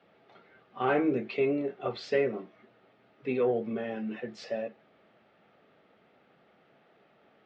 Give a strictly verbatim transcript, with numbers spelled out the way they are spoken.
"I'm the King of Salem," the old man had said.